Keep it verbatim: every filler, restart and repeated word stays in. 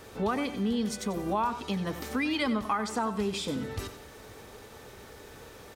what it means to walk in the freedom of our salvation.